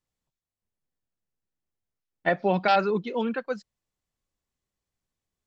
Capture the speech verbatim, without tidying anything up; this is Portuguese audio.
É por causa, o que, a única coisa